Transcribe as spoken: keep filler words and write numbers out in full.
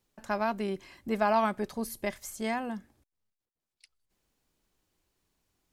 à travers des, des valeurs un peu trop superficielles?